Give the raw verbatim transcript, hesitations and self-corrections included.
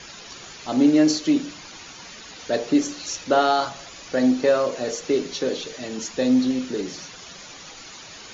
Armenian Street, Bethesda Frankel Estate Church and Stangee Place.